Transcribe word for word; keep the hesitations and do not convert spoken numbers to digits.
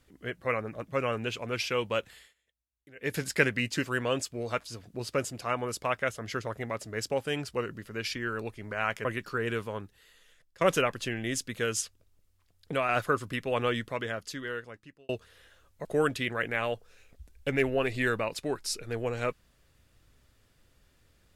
put on put on this on this show, but you know, if it's going to be two, three months, we'll have to, we'll spend some time on this podcast, I'm sure, talking about some baseball things, whether it be for this year or looking back, and I'll get creative on content opportunities because, you know, I've heard from people, I know you probably have too, Eric, like people are quarantined right now and they want to hear about sports and they want to have